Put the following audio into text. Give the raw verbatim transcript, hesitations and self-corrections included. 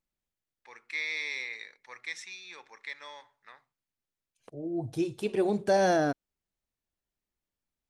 ¿Por qué, por qué sí o por qué no, ¿no? Uh, qué, qué pregunta